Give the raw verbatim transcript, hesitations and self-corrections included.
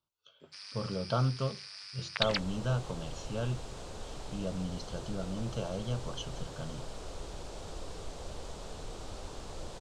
Por lo tanto, está unida comercial y administrativamente a ella por su cercanía.